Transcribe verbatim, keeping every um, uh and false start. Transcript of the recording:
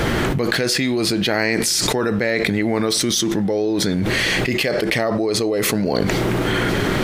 because he was a Giants quarterback and he won those two Super Bowls and he kept the Cowboys away from one.